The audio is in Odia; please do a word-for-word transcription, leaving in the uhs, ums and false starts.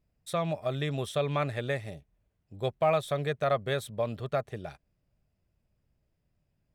ମୌସମ ଅଲି ମୁସଲମାନ ହେଲେ ହେଁ ଗୋପାଳ ସଙ୍ଗେ ତା'ର ବେଶ୍ ବନ୍ଧୁତା ଥିଲା ।